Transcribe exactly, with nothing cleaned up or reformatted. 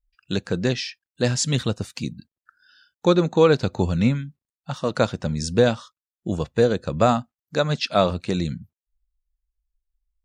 לקדש, להסמיך לתפקיד. קודם כל את הכהנים, אחר כך את המזבח, ובפרק הבא גם את שאר הכלים.